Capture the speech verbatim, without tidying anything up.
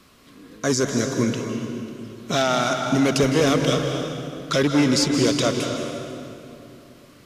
Isaac Nyakundi. Uh, nimetembea hapa karibu hii ni siku ya tatu.